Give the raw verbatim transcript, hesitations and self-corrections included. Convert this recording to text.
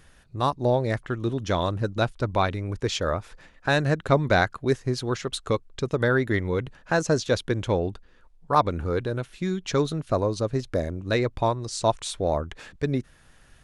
Not long after Little John had left abiding with the sheriff, and had come back with his worship's cook to the merry greenwood, as has just been told, Robin Hood and a few chosen fellows of his band lay upon the soft sward beneath